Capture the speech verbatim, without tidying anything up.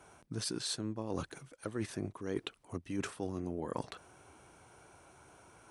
This is symbolic of everything great or beautiful in the world.